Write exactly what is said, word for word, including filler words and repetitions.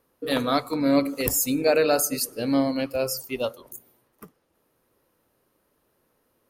Emakumeok ezin garela sistema honetaz fidatu.